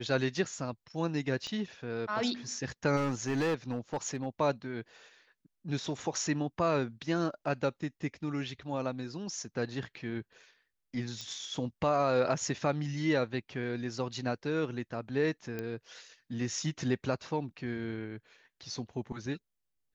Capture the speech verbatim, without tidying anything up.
J'allais dire, c'est un point négatif, heu, Ah parce que oui, certains élèves n'ont forcément pas de ne sont forcément pas, heu, bien adaptés technologiquement à la maison. C'est-à-dire que ils sont pas, heu, assez familiers avec, heu, les ordinateurs, les tablettes, heu, les sites, les plateformes que qui sont proposées.